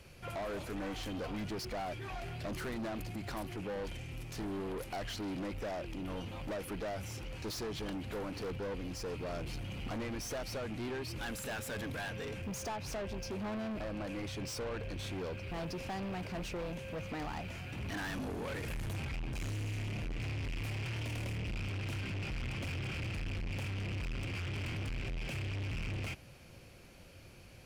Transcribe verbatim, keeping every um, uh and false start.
our information that we just got and train them to be comfortable to actually make that, you know, life or death decision, go into a building and save lives. My name is Staff Sergeant Dieters. I'm Staff Sergeant Bradley. I'm Staff Sergeant T. Honan. I am my nation's sword and shield. And I defend my country with my life. And I am a warrior.